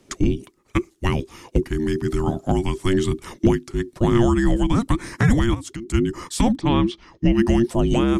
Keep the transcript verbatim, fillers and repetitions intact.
told. Well, okay, maybe there are other things that might take priority over that, but anyway, let's continue. Sometimes we'll be going for laughs